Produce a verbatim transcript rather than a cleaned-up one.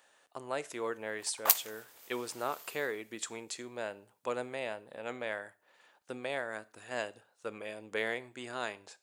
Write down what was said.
Unlike the ordinary stretcher, it was not carried between two men, but a man and a mare, the mare at the head, the man bearing behind.